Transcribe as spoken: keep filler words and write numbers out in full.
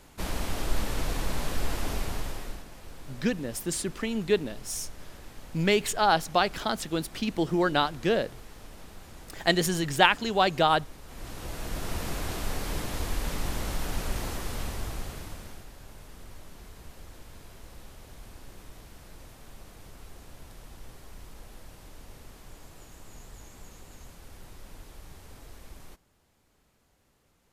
Goodness, the supreme goodness, makes us, by consequence, people who are not good. And this is exactly why God